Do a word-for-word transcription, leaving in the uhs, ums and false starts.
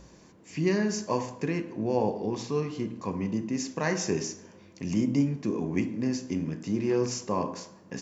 fears of trade war also hit commodities prices leading to a weakness in materials stocks